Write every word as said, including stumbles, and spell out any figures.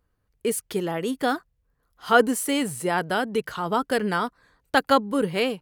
اس کھلاڑی کا حد سے زیادہ دکھاوا کرنا تکبر ہے۔